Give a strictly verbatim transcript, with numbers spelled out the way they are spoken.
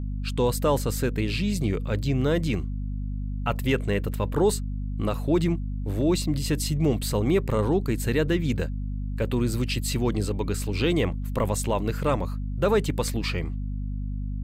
что остался с этой жизнью один на один? Ответ на этот вопрос находим в восемьдесят седьмом псалме пророка и царя Давида, который звучит сегодня за богослужением в православных храмах. Давайте послушаем.